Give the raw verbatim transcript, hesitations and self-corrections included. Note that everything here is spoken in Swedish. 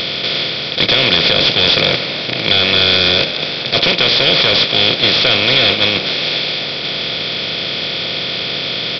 Det kan bli fiasko och sådär. Men eh, jag tror inte jag sa fiasko i sändningen, men